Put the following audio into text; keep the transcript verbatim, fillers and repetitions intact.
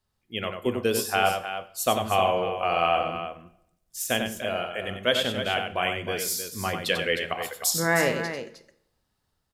you know, could this have somehow um, sent uh, an impression that buying this might generate profits? Right. Right.